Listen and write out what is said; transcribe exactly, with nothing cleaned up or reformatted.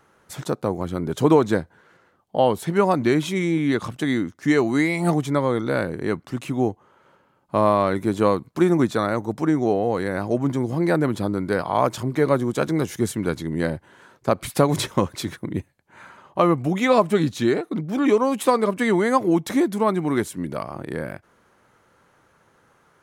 살쪘다고 하셨는데 저도 어제 어, 새벽 한 네 시에 갑자기 귀에 윙 하고 지나가길래 예, 불 켜고 아, 이렇게 저 뿌리는 거 있잖아요. 그거 뿌리고 예, 오 분 정도 환기 안 되면 잤는데 아, 잠 깨가지고 짜증나 죽겠습니다. 지금 예, 다 비슷하군요. 지금 예. 아, 왜 모기가 갑자기 있지? 근데 문을 열어놓지도 않는데 갑자기 윙 하고 어떻게 들어왔는지 모르겠습니다. 예.